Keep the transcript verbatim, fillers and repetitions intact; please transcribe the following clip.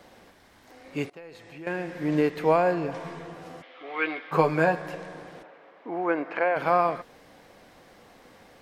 Était-ce bien une étoile ou une comète ou une très rare